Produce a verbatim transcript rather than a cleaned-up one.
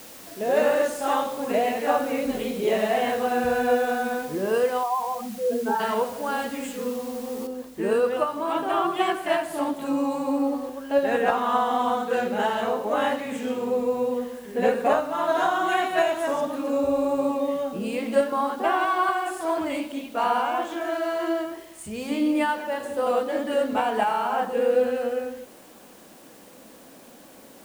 Le sang coulait comme une rivière. Le lendemain, au point du jour, le commandant vient faire son tour. Le lendemain, au point du jour, le commandant vient faire son tour. Il demanda à son équipage s'il n'y a personne de malade.